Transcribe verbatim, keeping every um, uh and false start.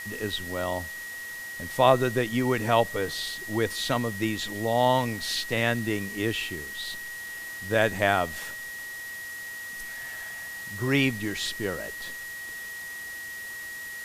as well. And Father, that you would help us with some of these long-standing issues that have grieved your Spirit.